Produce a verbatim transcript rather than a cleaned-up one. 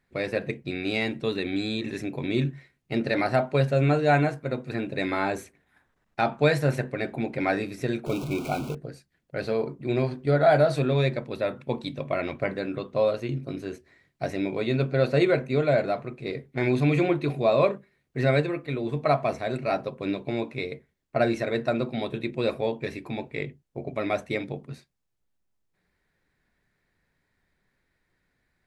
Puede ser de quinientos, de mil, de cinco mil. Entre más apuestas, más ganas, pero pues entre más apuestas se pone como que más difícil el contrincante, pues. Por eso uno, yo la verdad solo de que apostar poquito para no perderlo todo así, entonces así me voy yendo, pero está divertido la verdad porque me gusta mucho multijugador, precisamente porque lo uso para pasar el rato, pues no como que para viciarme tanto como otro tipo de juego que sí como que ocupan más tiempo, pues.